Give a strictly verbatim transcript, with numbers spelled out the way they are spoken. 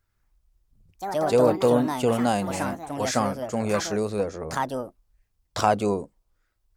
结果都就是那一年，我上中学十六岁的时候，他就他就